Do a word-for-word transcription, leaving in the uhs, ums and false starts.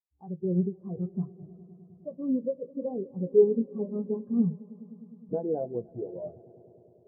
at ability title dot com. Schedule your visit today at ability title dot com. ninety-nine point one P O R.